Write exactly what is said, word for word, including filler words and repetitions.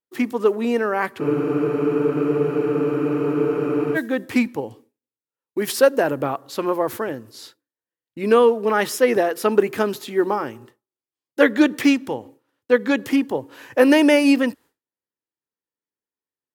people that we interact with, they're good people. We've said that about some of our friends. You know, when I say that, somebody comes to your mind. They're good people. They're good people. And they may even